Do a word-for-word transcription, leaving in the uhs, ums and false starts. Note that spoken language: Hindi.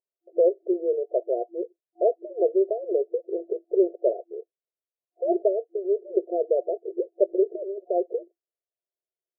ने पकड़ाते और फिर मजेदार मैसेज उनको प्रिंट कराते। हर बार तो ये भी लिखा जाता कि इस कपड़े को रिसाइकिल